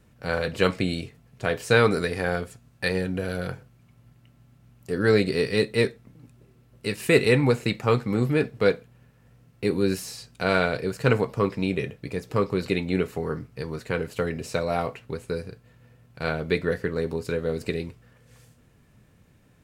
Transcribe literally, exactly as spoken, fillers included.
uh, jumpy type sound that they have, and uh, it really it it it fit in with the punk movement, but it was uh, it was kind of what punk needed, because punk was getting uniform and was kind of starting to sell out with the uh, big record labels that everybody was getting.